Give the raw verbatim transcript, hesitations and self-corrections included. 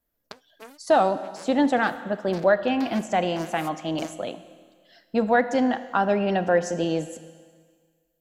So students are not typically working and studying simultaneously. You've worked in other universities